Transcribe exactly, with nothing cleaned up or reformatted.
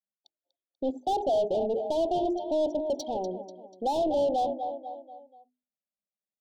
He settled in the southernmost part of the town, now known as